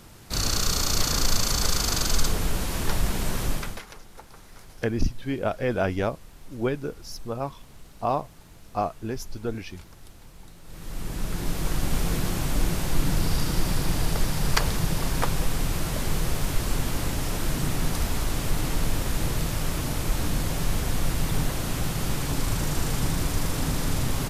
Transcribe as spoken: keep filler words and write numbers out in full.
Elle est située à El Haya, Oued Smar, à à l'est d'Alger.